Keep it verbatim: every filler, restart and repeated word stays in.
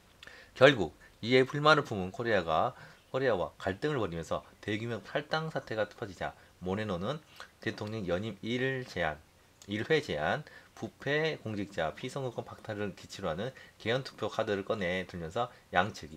결국 이에 불만을 품은 코리아가 코리아와 갈등을 벌이면서 대규모 탈당 사태가 터지자 모네노는 대통령 연임 일 제한, 일 회 제한, 부패 공직자 피선거권 박탈을 기치로 하는 개헌투표 카드를 꺼내 들면서 양측이